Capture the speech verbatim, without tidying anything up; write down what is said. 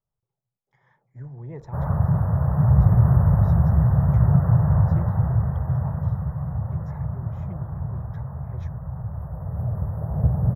与午夜讲场一样，本节目与星期一至五皆讨论不同话题，并采用虚拟录影场拍摄。